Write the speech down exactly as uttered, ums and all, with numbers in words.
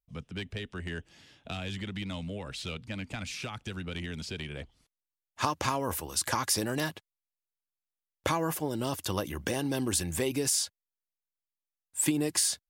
but the big paper here uh, is going to be no more. So it kind of kind of shocked everybody here in the city today. How powerful is Cox Internet? Powerful enough to let your band members in Vegas, Phoenix,